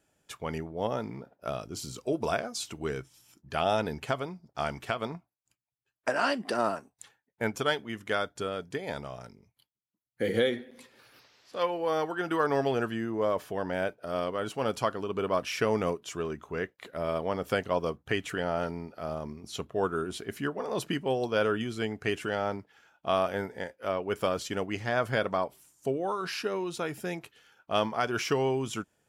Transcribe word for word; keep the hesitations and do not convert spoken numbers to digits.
twenty-one. Uh, this is Oblast with Don and Kevin. I'm Kevin. And I'm Don. And tonight we've got uh, Dan on. Hey, hey. So uh, we're going to do our normal interview uh, format. Uh, I just want to talk a little bit about show notes really quick. Uh, I want to thank all the Patreon um, supporters. If you're one of those people that are using Patreon uh, and uh, with us, you know, we have had about four shows, I think, um, either shows or